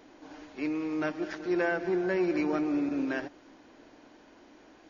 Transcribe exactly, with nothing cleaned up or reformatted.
إن في اختلاف الليل والنهار